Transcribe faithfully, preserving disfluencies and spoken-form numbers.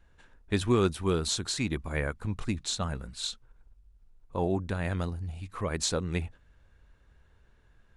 His words were succeeded by a complete silence. "Oh, Diamelen," he cried suddenly,